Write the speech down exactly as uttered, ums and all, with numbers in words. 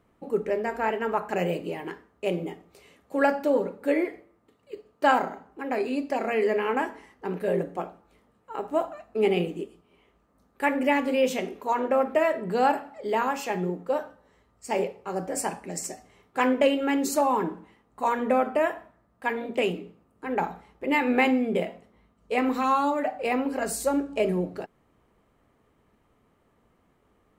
കിട്ടും. എന്താ കാരണം? വക്രരേഖയാണ് എന്ന്. കുളത്തൂർ കിൾ തർ കണ്ടോ, ഈ തർ എഴുതാനാണ് നമുക്ക് എളുപ്പം. അപ്പോൾ ഇങ്ങനെ എഴുതി. കൺഗ്രാജുലേഷൻ കോണ്ടോട്ട് ഗർ ലാ ഷണൂക്ക് സൈ അകത്ത് സർക്ലസ്. കണ്ടെയ്ൻമെന്റ് സോൺ കോണ്ടോട്ട് കണ്ടെയ്ൻ കണ്ടോ. പിന്നെ മെൻഡ് എം ഹാവ്ഡ് എം ഹ്രസ്വം എനൂക്ക്.